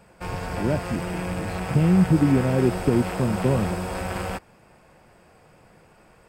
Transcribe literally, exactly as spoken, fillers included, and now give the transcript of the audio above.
Refugees came to the United States from Burma